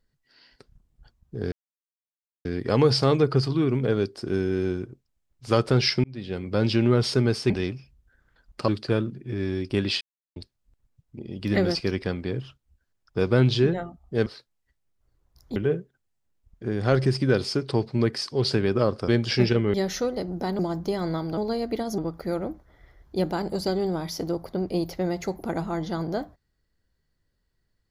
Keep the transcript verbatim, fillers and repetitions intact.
E, e, ama sana da katılıyorum. Evet. E, zaten şunu diyeceğim. Bence üniversite meslek değil. Entelektüel e, gelişim e, gidilmesi Evet. gereken bir yer. Ve bence Ya. evet, öyle. E, herkes giderse toplumdaki o seviyede artar. Benim Hı hı. düşüncem öyle. Ya şöyle ben maddi anlamda olaya biraz mı bakıyorum? Ya ben özel üniversitede okudum. Eğitimime çok para harcandı.